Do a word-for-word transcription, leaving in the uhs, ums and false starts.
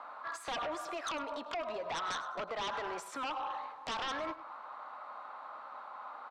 Sa uspjehom i pobjedama odradili smo parlament